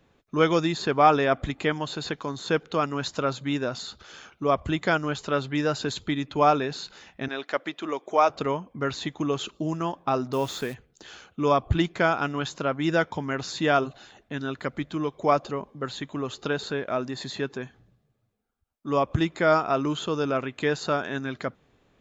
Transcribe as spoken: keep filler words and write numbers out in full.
Luego dice, vale, apliquemos ese concepto a nuestras vidas. Lo aplica a nuestras vidas espirituales en el capítulo cuatro, versículos uno al doce. Lo aplica a nuestra vida comercial en el capítulo cuatro, versículos trece al diecisiete. Lo aplica al uso de la riqueza en el capítulo